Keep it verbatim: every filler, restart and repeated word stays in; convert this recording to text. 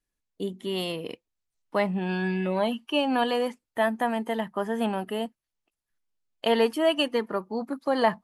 y que pues no es que no le des tanta mente a las cosas, sino que el hecho de que te preocupes por las